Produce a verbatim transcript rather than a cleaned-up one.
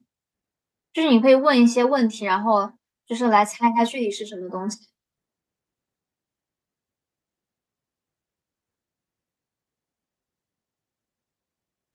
就是你可以问一些问题，然后就是来猜它具体是什么东西。